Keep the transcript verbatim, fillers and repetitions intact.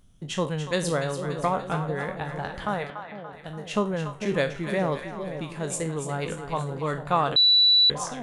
The children of Israel were brought under at that time, and the children of Judah prevailed because they relied upon the Lord God.